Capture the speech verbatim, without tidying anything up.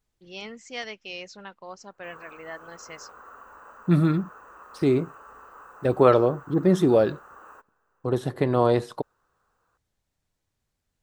Ciencia de que es una cosa, pero en realidad no es eso. Ujú, sí, de acuerdo. Yo pienso igual. Por eso es que no es